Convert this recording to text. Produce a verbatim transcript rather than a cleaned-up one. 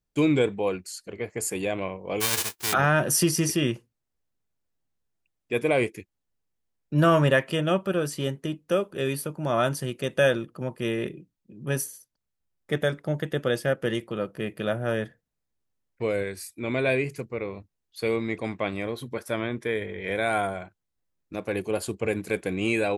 Thunderbolts, creo que es que se llama, o algo de ese estilo. Ah, sí, sí, sí. ¿Ya te la viste? No, mira que no, pero sí en TikTok he visto como avances y qué tal, como que, pues, qué tal, como que te parece la película o que, que la vas a ver. Pues no me la he visto, pero según mi compañero, supuestamente era una película súper entretenida,